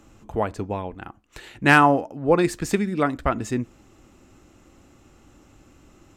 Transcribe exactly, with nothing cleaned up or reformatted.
quite a while now. Now, what I specifically liked about this in